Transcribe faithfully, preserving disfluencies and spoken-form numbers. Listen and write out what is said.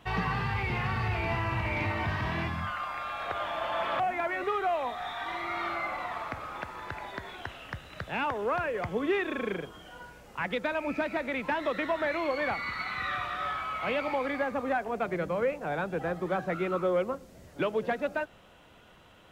¡Oiga, bien duro! ¡All right, a huir! Aquí está la muchacha gritando, tipo menudo, mira. Oye, cómo grita esa muchacha. ¿Cómo está, Tina? ¿Todo bien? Adelante, estás en tu casa aquí, no te duermas. Los muchachos están...